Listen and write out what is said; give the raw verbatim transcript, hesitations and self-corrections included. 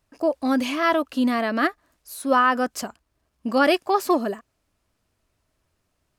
को अँध्यारो किनारामा स्वागत छ गरे कसो होला?